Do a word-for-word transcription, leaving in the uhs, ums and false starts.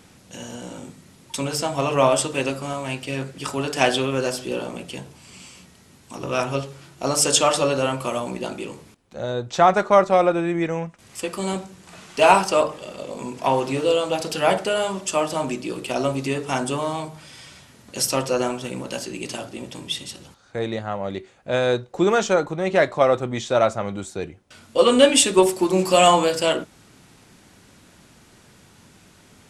تونستم حالا راهاشو پیدا کنم اینکه یه خورده تجربه به دست بیارم اینکه حالا به هر حال الان سه چهار ساله دارم کارامو میدم بیرون. چند تا کار تا حالا دادی بیرون؟ فکر کنم ده تا آدیو دارم، ده تا ترک دارم، چهار تا هم ویدیو که الان ویدیو پنجم استارت زدم تا این مدت دیگه تقدیمتون میشه ان شاء الله. خیلی هم عالی. کدومش کدومی که از کاراتو بیشتر از همه دوست داری؟ والا نمیشه گفت کدوم کارامو بهتر